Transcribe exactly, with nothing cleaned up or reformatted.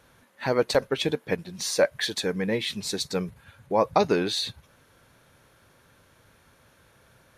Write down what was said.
have a temperature-dependent sex determination system, while others